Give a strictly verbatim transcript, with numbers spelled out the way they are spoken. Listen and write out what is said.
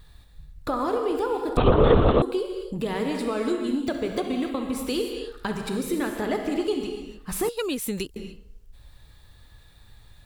Car మీద ఒక garage వాళ్ళు ఇంత పెద్ద బిల్లు పంపిస్తే అది చూసి నా తల తిరిగింది, అసహ్యమేసింది.